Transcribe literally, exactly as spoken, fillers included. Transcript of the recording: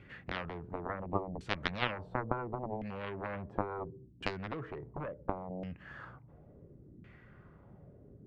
you know, they, they want to go into something else, so they're going to be more willing to, to negotiate. Correct. Um,